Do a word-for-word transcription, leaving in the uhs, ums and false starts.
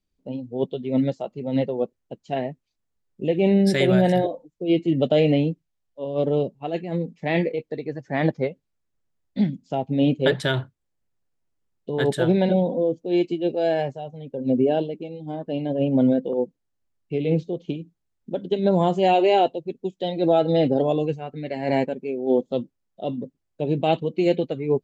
कहीं हो तो जीवन में साथी बने तो वो अच्छा है। लेकिन सही कभी बात मैंने है। उसको ये चीज़ बताई नहीं। और हालांकि हम फ्रेंड, एक तरीके से फ्रेंड थे, साथ में ही थे। अच्छा। तो अच्छा। कभी मैंने उसको ये चीज़ों का एहसास नहीं करने दिया, लेकिन हाँ कहीं ना कहीं मन में तो फीलिंग्स तो थी। बट जब मैं वहां से आ गया तो फिर कुछ टाइम के बाद में घर वालों के साथ में रह रह करके वो सब, अब कभी बात होती है तो तभी वो